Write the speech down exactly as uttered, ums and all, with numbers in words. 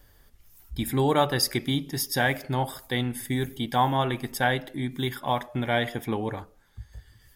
Die Flora des Gebietes zeigt noch den für die damalige Zeit üblich artenreiche Flora.